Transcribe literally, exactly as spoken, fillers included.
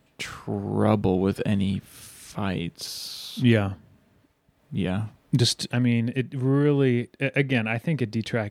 trouble with any fights. Yeah. Yeah. Just, I mean, it really, again, I think it detracts